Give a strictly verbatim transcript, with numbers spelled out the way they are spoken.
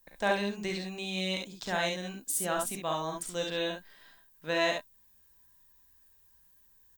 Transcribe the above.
karakterlerin derinliği, hikayenin siyasi bağlantıları ve